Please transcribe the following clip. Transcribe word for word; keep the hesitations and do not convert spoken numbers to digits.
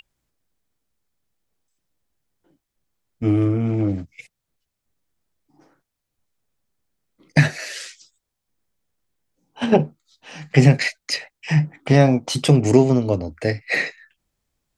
음, 그냥, 그냥 뒤쪽 물어보는 건 어때?